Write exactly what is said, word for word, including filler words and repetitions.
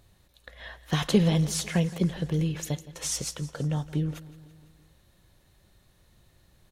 That event strengthened her belief that the system could not be